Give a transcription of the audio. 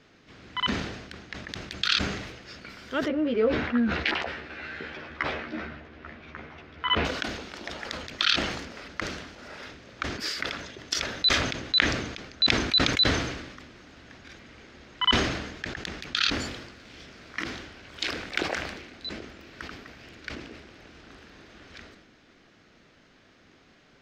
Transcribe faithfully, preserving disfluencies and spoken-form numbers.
Nó tính video. Ừ.